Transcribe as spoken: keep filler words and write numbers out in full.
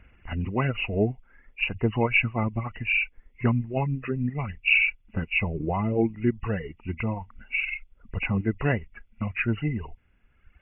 And wherefore said the voice of our Bacchus, yon wandering lights that so wildly break the darkness, but only break, not reveal.